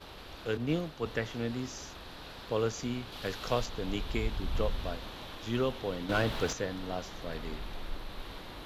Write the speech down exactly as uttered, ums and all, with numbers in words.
A new protectionist policy has caused the Nikkei to drop by zero point nine percent last Friday.